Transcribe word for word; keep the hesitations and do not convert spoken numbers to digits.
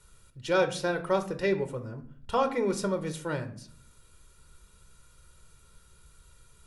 Judge sat across the table from them, talking with some of his friends.